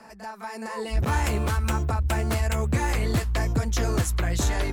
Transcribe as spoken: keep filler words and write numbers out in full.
Давай наливай, мама, папа, не ругай, лето кончилось, прощай.